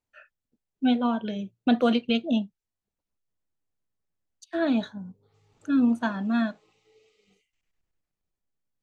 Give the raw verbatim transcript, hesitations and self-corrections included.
ไม่รอดเลย มันตัวเล็ก ๆ เอง ใช่ค่ะ น่าสงสารมาก